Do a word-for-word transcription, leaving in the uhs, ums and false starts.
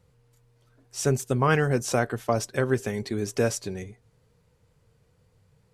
Since the miner had sacrificed everything to his destiny.